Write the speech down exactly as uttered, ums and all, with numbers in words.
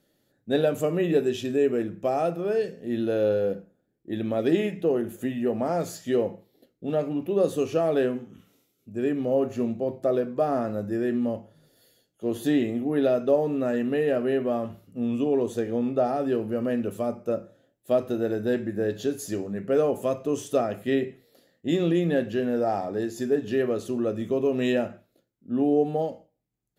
Nella famiglia decideva il padre, il, il marito, il figlio maschio, una cultura sociale, diremmo oggi un po' talebana, diremmo così, in cui la donna, ahimè, aveva un ruolo secondario, ovviamente fatta, fatte delle debite eccezioni, però fatto sta che in linea generale si reggeva sulla dicotomia l'uomo